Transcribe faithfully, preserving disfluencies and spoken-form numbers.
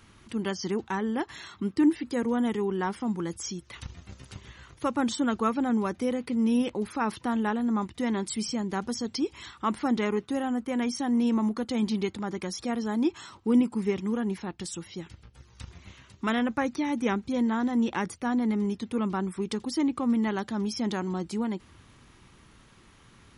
mitondra azy ireo alina mitoy ny fikaroana ireo lafa mbola tsy hita. Fampandrosoana goavana no ateraky ny fahavitany lalana mampitoy Antsy Andapa satria ampifandray ireo toerana tena isan'ny mamokatra indrindra eto Madagasikara zany hoy ny gouvernoura ny faritra Sofia. Manana paikady ampienana ny ady tany any amin'ny tontolo ambanivohitra kosa ny komina Lakamisy Andranomadio